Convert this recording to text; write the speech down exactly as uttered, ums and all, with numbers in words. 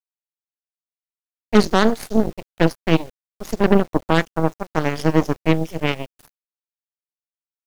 És, doncs, un antic castell, possiblement ocupat com a fortalesa des de temps ibèrics.